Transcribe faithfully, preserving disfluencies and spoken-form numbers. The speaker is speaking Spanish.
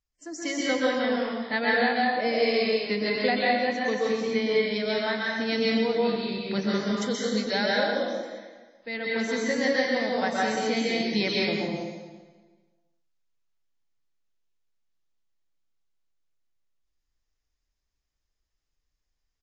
Eso sí es lo bueno. La verdad, eh, desde pláticas pues sí se lleva más tiempo y pues con muchos cuidados, pero pues es tener como paciencia y tiempo.